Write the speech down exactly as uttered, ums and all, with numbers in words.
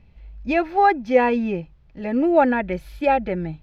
Yevuwo dze aye le nuwɔna ɖe sia ɖe me.